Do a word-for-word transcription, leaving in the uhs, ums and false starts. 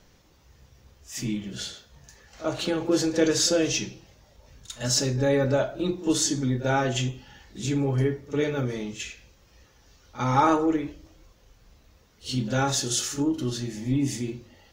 filhos. Aqui é uma coisa interessante, essa ideia da impossibilidade de morrer plenamente. A árvore que dá seus frutos e vive